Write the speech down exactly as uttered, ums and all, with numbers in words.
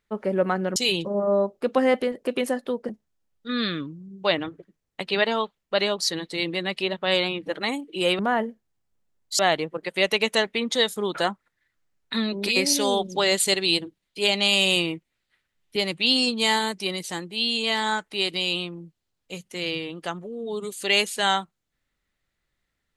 o qué es lo más normal. Sí. ¿O qué, pues, pi- qué piensas tú? Que... Mm, bueno, aquí hay varias, op- varias opciones. Estoy viendo aquí las páginas en internet y hay Mal. varios, porque fíjate que está el pincho de fruta, que eso Uh, puede servir. Tiene, tiene piña, tiene sandía, tiene este cambur, fresa.